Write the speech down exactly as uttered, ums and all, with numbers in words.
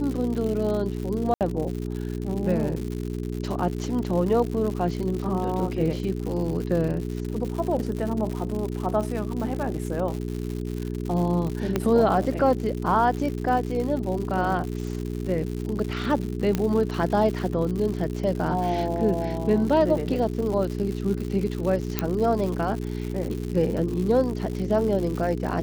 분들은 정말 뭐 어. 네. 저 아침 저녁으로 가시는 분들도 아, 네. 계시고 네. 저도 파도 없을 땐 한번 바도, 바다 수영 한번 해봐야겠어요. 어, 저는 아직까지 아직까지는 뭔가 네, 뭔가 다 내 몸을 바다에 다 넣는 자체가 어... 그 맨발 걷기 네네네. 같은 거 되게, 조, 되게 좋아해서 작년인가 네, 네 한 이 년 자, 재작년인가 이제